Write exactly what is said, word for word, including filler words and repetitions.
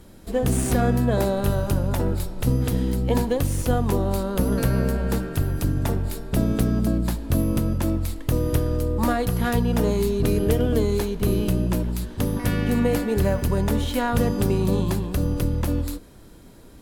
The sun uh, in the summer my tiny lady, little lady, you make me laugh when you shout at me.